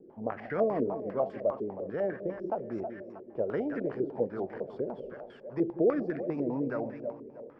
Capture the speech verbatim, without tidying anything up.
o machão, o negócio de bater em mulher, ele tem que saber que além de ele responder o processo, depois ele tem ainda um,